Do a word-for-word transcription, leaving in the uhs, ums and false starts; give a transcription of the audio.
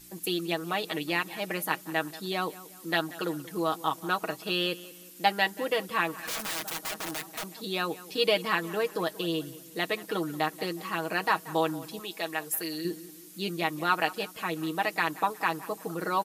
จีนยังไม่อนุญาตให้บริษัทนำเที่ยวนำกลุ่มทัวร์ออกนอกประเทศดังนั้นผู้เดินทางเข้ามาจะต้องเป็นนักท่องเที่ยวที่เดินทางด้วยตัวเองและเป็นกลุ่มนักเดินทางระดับบนที่มีกำลังซื้อยืนยันว่าประเทศไทยมีมาตรการป้องกันควบคุมโรค